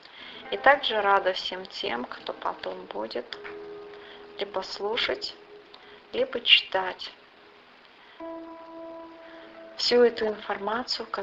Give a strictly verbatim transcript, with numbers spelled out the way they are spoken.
И также рада всем тем, кто потом будет либо слушать, либо читать всю эту информацию,